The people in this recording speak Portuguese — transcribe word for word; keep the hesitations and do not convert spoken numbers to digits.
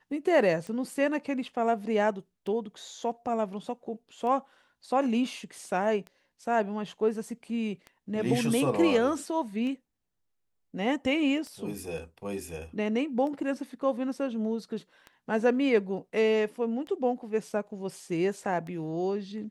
Não interessa, não ser naqueles palavreado todo, que só palavrão, só, co- só, só lixo que sai, sabe? Umas coisas assim que não é bom Lixo nem sonoro. criança ouvir, né? Tem isso. Pois é, pois é. Não é nem bom criança ficar ouvindo essas músicas. Mas, amigo, é, foi muito bom conversar com você, sabe, hoje.